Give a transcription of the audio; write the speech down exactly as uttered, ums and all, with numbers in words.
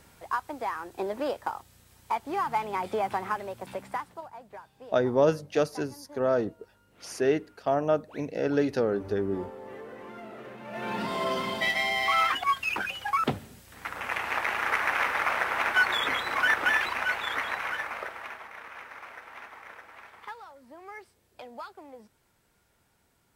up and down in the vehicle. If you have any ideas on how to make a successful egg drop vehicle, I was just a scribe, said Carnot in a later interview. Hello, Zoomers, and welcome to